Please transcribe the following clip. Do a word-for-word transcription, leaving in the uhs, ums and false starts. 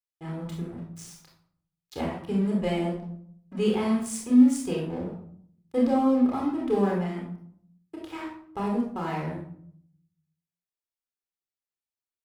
Now to rest. Jack in the bed, the ass in the stable, the dog on the doormat, the cat by the fire,